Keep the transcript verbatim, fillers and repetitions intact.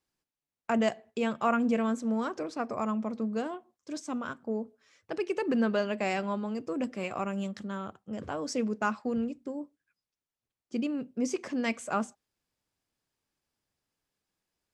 Ada yang orang Jerman semua, terus satu orang Portugal, terus sama aku. Tapi kita bener-bener kayak ngomong itu udah kayak orang yang kenal nggak tahu seribu tahun gitu. Jadi music connects us.